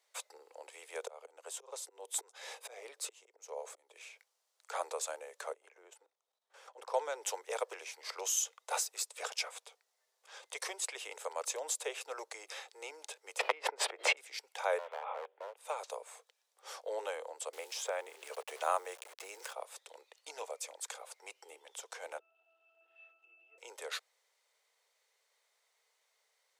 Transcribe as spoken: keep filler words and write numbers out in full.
und wie wir darin Ressourcen nutzen, verhält sich ebenso aufwendig. Kann das eine K I lösen? Und kommen zum erbärmlichen Schluss, das ist Wirtschaft. Die künstliche Informationstechnologie nimmt mit diesen spezifischen Teilwahrheiten Fahrt auf. Ohne unser Menschsein in ihrer Dynamik, Ideenkraft und Innovationskraft mitnehmen zu können. In der